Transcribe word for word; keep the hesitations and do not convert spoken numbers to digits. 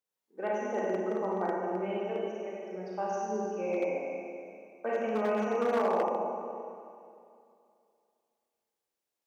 Gracias a ti por compartirme esto, que sé que pues, no es fácil y que, pues, que no es solo